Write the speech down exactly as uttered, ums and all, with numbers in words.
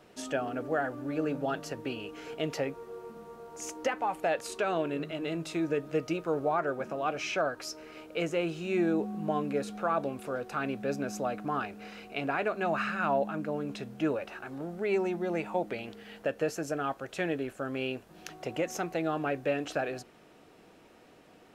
stone of where I really want to be, and to step off that stone and, and into the, the deeper water with a lot of sharks is a humongous problem for a tiny business like mine. And I don't know how I'm going to do it. I'm really, really hoping that this is an opportunity for me to get something on my bench that is